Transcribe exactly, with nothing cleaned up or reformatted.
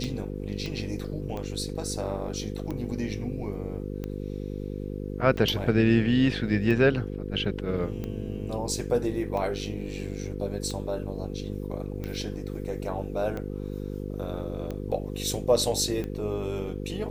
jeans. Les jeans, j'ai des trous, moi, je sais pas ça. J'ai des trous au niveau des genoux. Euh... Ah, t'achètes ouais. pas des Levi's ou des Diesel? Enfin, t'achètes. Euh... Non, c'est pas des Levi's. Bah, je vais pas mettre cent balles dans un jean, quoi. Donc j'achète des trucs à quarante balles. Euh, bon, qui sont pas censés être euh, pires,